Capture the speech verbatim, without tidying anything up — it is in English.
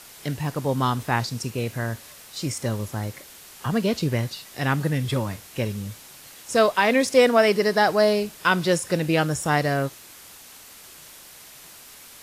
impeccable mom fashions he gave her, she still was like, I'm gonna get you, bitch, and I'm gonna enjoy getting you. So I understand why they did it that way. I'm just gonna be on the side of